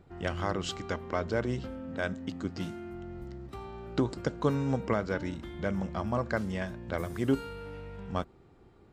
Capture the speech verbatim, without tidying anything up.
yang harus kita pelajari dan ikuti. Untuk tekun mempelajari dan mengamalkannya dalam hidup,